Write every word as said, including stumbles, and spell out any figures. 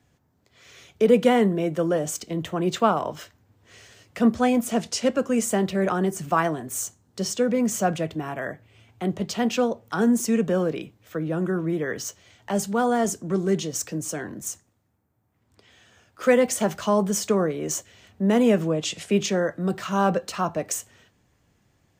It again made the list in twenty twelve. Complaints have typically centered on its violence, disturbing subject matter, and potential unsuitability for younger readers, as well as religious concerns. Critics have called the stories, many of which feature macabre topics,